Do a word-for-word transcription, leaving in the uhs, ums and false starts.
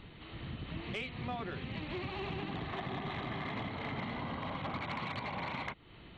Eight motors.